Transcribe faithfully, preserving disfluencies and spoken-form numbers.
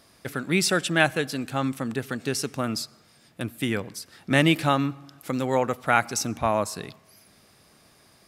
different research methods and come from different disciplines and fields. Many come from the world of practice and policy.